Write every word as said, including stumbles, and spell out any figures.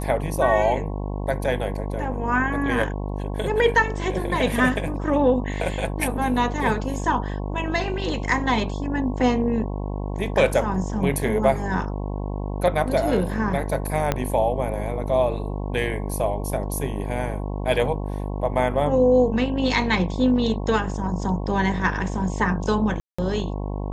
แถวที่สองตั้งใจหน่อยตั้งใจแต่หน่อยว่านักเรียน ยังไม่ตั้งใจตรงไหนคะคุณครูเดี๋ยวก่อนนะแถวที่สองมันไม่มีอันไหนที่มันเป็นที่เปิอัดจากกษรสองมือถืตัอวป่ะเลยอ่ะก็นับมือจากถือค่ะนับจากค่า default มานะแล้วก็หนึ่งสองสามสี่ห้าอ่ะเดี๋ยวผมประมาณว่าครูไม่มีอันไหนที่มีตัวอักษรสองตัวเลยค่ะอักษรสามตัวหมดเลย